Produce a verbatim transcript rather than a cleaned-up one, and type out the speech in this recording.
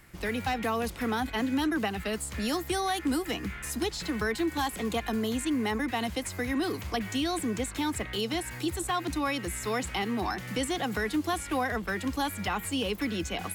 thirty-five dollars per month and member benefits, you'll feel like moving. Switch to Virgin Plus and get amazing member benefits for your move, like deals and discounts at Avis, Pizza Salvatore, The Source, and more. Visit a Virgin Plus store or virgin plus dot c a for details.